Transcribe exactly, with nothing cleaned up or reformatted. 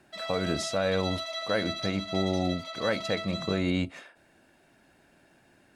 Coders, sales, great with people, great technically.